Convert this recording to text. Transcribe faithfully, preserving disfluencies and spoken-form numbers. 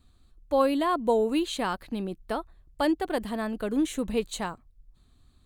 पोयला बोउइशाख निमित्त पंतप्रधानांकडून शुभेच्छा